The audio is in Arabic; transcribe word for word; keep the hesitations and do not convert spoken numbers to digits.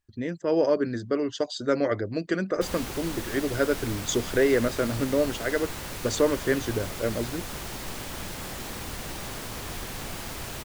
اتنين فهو اه بالنسبه له الشخص ده معجب. ممكن انت اصلا تكون بتعيده بهدف السخريه مثلا او ان هو مش عجبك، بس هو ما فهمش ده. فاهم قصدي؟